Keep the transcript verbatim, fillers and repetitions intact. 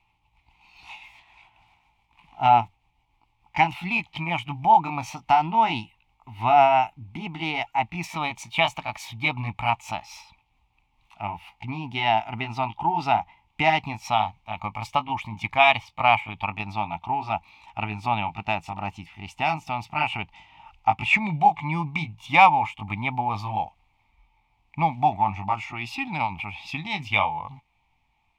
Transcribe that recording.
Конфликт между Богом и сатаной в Библии описывается часто как судебный процесс. В книге Робинзон Крузо «Пятница» такой простодушный дикарь спрашивает Робинзона Крузо, Робинзон его пытается обратить в христианство, он спрашивает: а почему Бог не убит дьявола, чтобы не было зло? Ну, Бог, он же большой и сильный, он же сильнее дьявола.